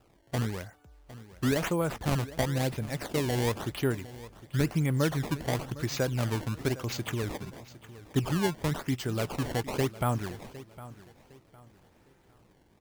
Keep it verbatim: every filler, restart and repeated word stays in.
anywhere. The S O S Promise button adds an extra layer of security, making emergency calls to preset numbers in critical situations. The Dual Points feature lets you set safe boundaries.